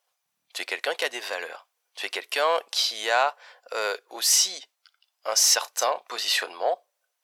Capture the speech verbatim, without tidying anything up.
Tu es quelqu'un qui a des valeurs. Tu es quelqu'un qui a euh, aussi un certain positionnement